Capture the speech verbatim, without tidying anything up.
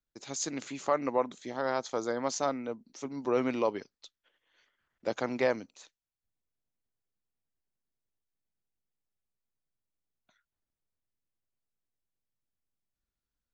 تحس ان في فن برضو، في حاجة هادفة، زي مثلا فيلم ابراهيم الابيض، ده كان جامد.